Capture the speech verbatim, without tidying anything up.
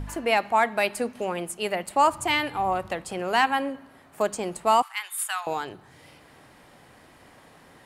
to be apart by two points, either twelve ten or thirteen eleven, fourteen twelve, and so on.